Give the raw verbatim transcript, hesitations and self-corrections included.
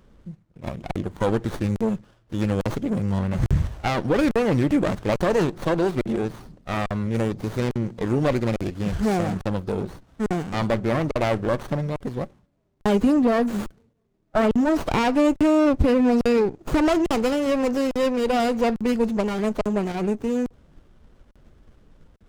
And I look forward to seeing the, the university going on. Uh, what are you doing on YouTube actually? I saw those, saw those videos, um, you know, the same room argument again, yeah. some of those. Yeah. Um, but beyond that, are vlogs coming up as well? I think vlogs almost आ गए थे, फिर मुझे समझ नहीं आता ना, ये मुझे ये मेरा है, जब भी कुछ बनाना तो बना लेती हूँ.